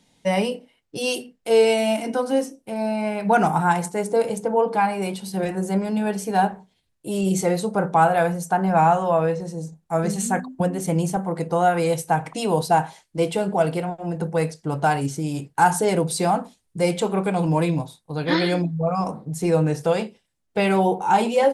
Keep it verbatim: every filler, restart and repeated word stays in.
de ahí. Y eh, entonces, eh, bueno, ajá, este, este, este volcán, y de hecho se ve desde mi universidad y se ve súper padre, a veces está nevado, a veces, es- a veces saca un buen de Mm. ceniza porque todavía está activo, o sea, de hecho en cualquier momento puede explotar y si hace erupción, de hecho creo que nos morimos, o sea, creo que yo me muero, sí, donde estoy, pero hay días